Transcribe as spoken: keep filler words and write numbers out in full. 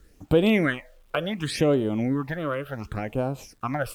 But anyway, I need to show you, and we were getting ready for this podcast. I'm going to